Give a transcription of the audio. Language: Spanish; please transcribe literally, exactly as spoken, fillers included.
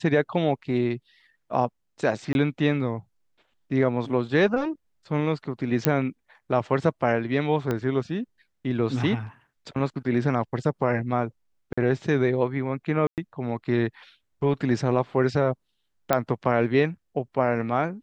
sería como que, ah, o sea, sí lo entiendo. Digamos, los Jedi son los que utilizan la fuerza para el bien, vamos a decirlo así, y los Sith Ajá. son los que utilizan la fuerza para el mal. Pero este de Obi-Wan Kenobi como que puede utilizar la fuerza tanto para el bien o para el mal,